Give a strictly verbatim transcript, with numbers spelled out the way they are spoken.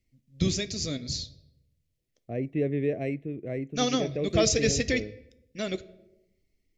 duzentos anos. Aí tu ia viver... Aí tu, aí tu não, não, no caso seria cento e oitenta... Não, no...